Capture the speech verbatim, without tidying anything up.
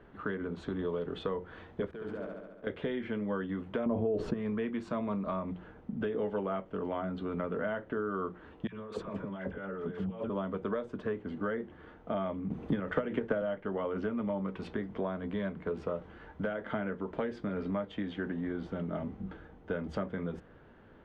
created in the studio later. So if there's that occasion where you've done a whole scene, maybe someone, um, they overlap their lines with another actor, or you know, something like that, or they flow the line, but the rest of the take is great. Um, you know, try to get that actor while he's in the moment to speak the line again, because uh, that kind of replacement is much easier to use than, um, than something that's